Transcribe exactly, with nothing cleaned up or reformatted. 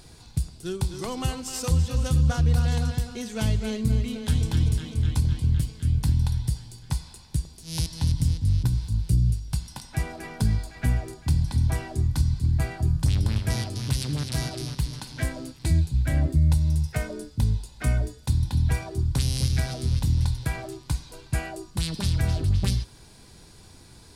The Roman soldiers of Babylon is riding behind.